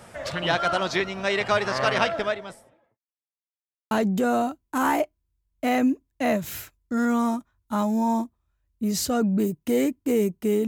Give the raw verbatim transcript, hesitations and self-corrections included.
館の住人が入れ替わり立ち替わり入ってまいります。àjọ I M F ran àwọn ìsọ̀gbè kéékèèké